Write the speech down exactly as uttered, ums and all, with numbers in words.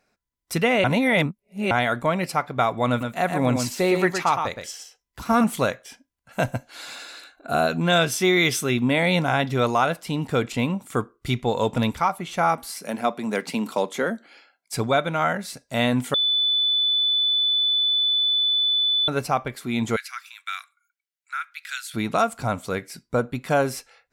Today, on here, Amy and I are going to talk about one of everyone's, everyone's favorite, favorite topics, topics, conflict. uh, no, seriously, Mary and I do a lot of team coaching for people opening coffee shops and helping their team culture, to webinars, and for one of the topics we enjoy talking about, not because we love conflict, but because